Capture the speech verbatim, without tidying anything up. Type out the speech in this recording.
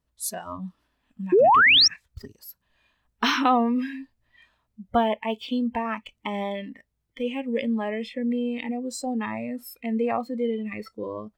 So I'm not going to do the math, please. Um, but I came back and they had written letters for me, and it was so nice. And they also did it in high school.